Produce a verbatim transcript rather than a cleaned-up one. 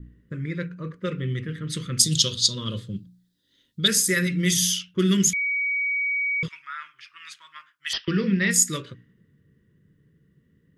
سمي لك اكتر من مئتين وخمسة وخمسين شخص انا اعرفهم، بس يعني مش كلهم صحاب معاهم، مش كل الناس بقعد معاهم، مش كلهم ناس لو